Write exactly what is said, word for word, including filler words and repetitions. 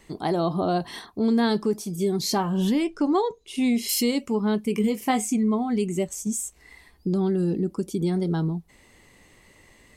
Alors, euh, on a un quotidien chargé. Comment tu fais pour intégrer facilement l'exercice dans le, le quotidien des mamans ?